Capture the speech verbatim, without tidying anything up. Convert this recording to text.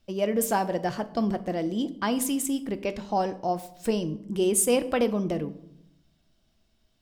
ಎರಡು ಸಾವಿರದ ಹತ್ತೊಂಬತ್ತರಲ್ಲಿ ICC cricket hall of fame ಗೆ ಸೇರ್ಪಡೆಗೊಂಡರು.